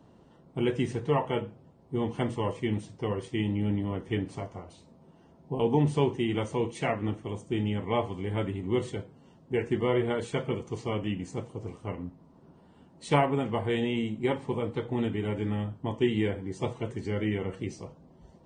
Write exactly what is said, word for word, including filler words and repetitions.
والتي ستعقد يوم خمسة وعشرين وستة وعشرين يونيو ألفين وتسعة عشر. وأضم صوتي إلى صوت شعبنا الفلسطيني الرافض لهذه الورشة باعتبارها الشق الاقتصادي لصفقة القرن. شعبنا البحريني يرفض أن تكون بلادنا مطية لصفقة تجارية رخيصة.